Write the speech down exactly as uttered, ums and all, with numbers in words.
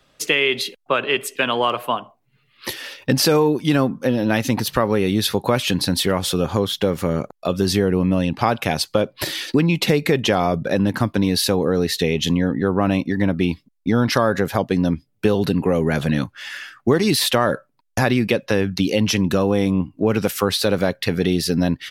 stage, but it's been a lot of fun. And so, you know, and, and I think it's probably a useful question since you're also the host of uh, of the Zero to a Million podcast. But when you take a job and the company is so early stage and you're you're running, you're going to be, you're in charge of helping them build and grow revenue. Where do you start? How do you get the the engine going? What are the first set of activities? And then